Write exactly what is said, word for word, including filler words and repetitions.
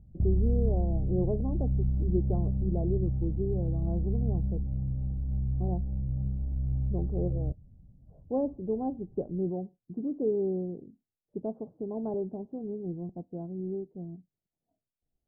Payé, euh, et heureusement parce qu'il était en, il allait le poser euh, dans la journée en fait. Voilà. Donc euh, ouais, c'est dommage, mais bon. Du coup, c'est c'est pas forcément mal intentionné, mais bon, ça peut arriver que